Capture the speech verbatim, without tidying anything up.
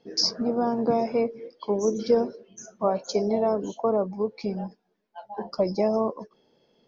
Ati “Ni bangahe ku buryo wakenera gukora booking ukajyaho